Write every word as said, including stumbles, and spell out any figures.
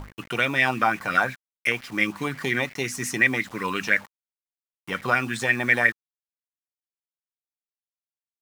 tutturamayan bankalar, ek menkul kıymet tesisine mecbur olacak. Yapılan düzenlemeler